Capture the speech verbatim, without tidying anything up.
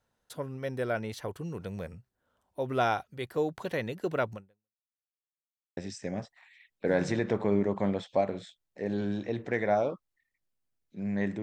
Nelson मेन्डेलानि सावथुन नुदोंमोन, अब्ला बेखौ फोथायनो गोब्राब मोनदों। Sistemas, pero a él sí le tocó duro con los paros. El, el pregrado, mm, él